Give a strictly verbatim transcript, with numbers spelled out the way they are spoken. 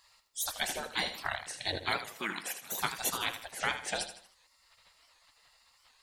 Sufficient acreage in oak forest was set aside for churches.